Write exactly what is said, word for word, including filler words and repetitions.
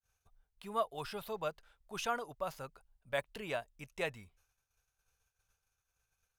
किंवा ओशोसोबत कुषाण उपासक, बॅक्टेरिया इत्यादी.